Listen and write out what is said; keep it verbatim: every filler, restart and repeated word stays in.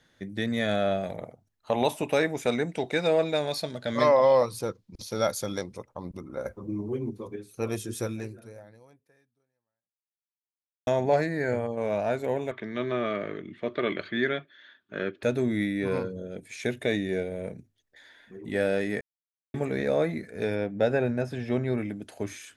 الدنيا خلصته طيب وسلمته كده ولا مثلا ما كملت؟ اه اه س... س... لا سلمته الحمد لله. طب المهم طب إيه؟ خلص وسلمته يعني. وانت ايه الدنيا؟ آه والله، آه، عايز اقول لك ان انا الفترة الأخيرة آه، ابتدوا ي- مم. آه، في الشركة ي- ي- يعملوا اي اي بدل الناس الجونيور اللي بتخش.